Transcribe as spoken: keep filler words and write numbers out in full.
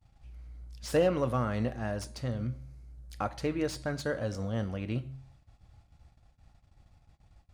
Sam Levine as Tim, Octavia Spencer as Landlady,